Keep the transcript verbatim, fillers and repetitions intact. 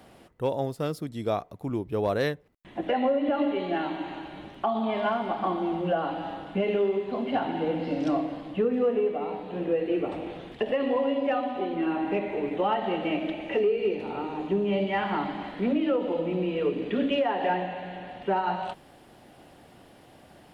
ဒေါ်အောင်ဆန်းစုကြည်ကအခုလိုပြောပါတယ်အသက်မွေးကျောင်းပညာအောင်မြင်လားမအောင်မြင်ဘူးလားဘယ်လိုဆုံးဖြတ်မလဲဆိုရင်တော့ရိုးရိုးလေးပါတွင်တွင်လေးပါအသက်မွေးကျောင်းပညာဘက်ကိုသွားခြင်းနဲ့ကလေးတွေဟာလူငယ်များဟာမိမိတို့ကိုမိမိတို့ဒုတိယတိုင်းစာ